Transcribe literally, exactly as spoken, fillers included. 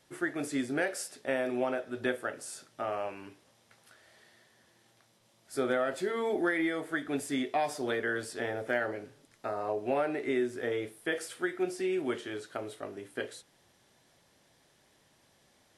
frequencies mixed and one at the difference. Um, so there are two radio frequency oscillators in a theremin. Uh, one is a fixed frequency, which is comes from the fixed